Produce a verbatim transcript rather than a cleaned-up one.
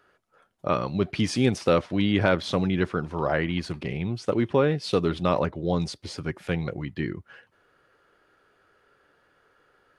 Um, with P C and stuff, we have so many different varieties of games that we play, so there's not like one specific thing that we do.